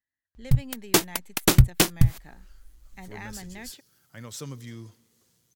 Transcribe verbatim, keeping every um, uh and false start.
living in the United States of America, and am a nurturer. I know some of you